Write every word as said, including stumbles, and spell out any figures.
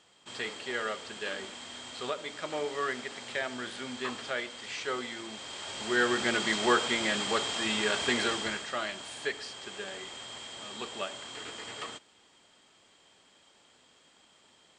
take care of today. So let me come over and get the camera zoomed in tight to show you where we're going to be working and what the uh, things that we're going to try and fix today uh, look like.